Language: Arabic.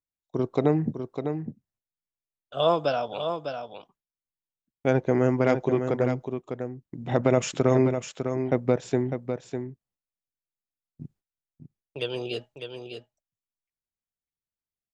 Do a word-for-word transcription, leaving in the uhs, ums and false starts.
كرة قدم. كرة قدم. اه بلعبهم. اه بلعبهم. أنا كمان بلعب أنا كرة كمان بلعب قدم. كرة قدم. بحب ألعب بحب شطرنج. ألعب شطرنج. بحب أرسم. بحب أرسم. جميل جدا جميل جدا.